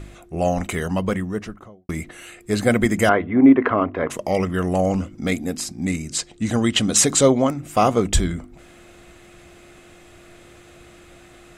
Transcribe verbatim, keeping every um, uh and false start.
Lawn Care. My buddy Richard Coley is going to be the guy you need to contact for all of your lawn maintenance needs. You can reach him at six oh one, five oh two,